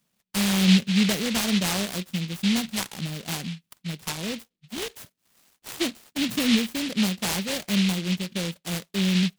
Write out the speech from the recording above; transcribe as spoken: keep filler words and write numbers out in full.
Um, you bet your bottom dollar I transitioned my, co- my, um, my college. I transitioned my closet and my winter clothes are in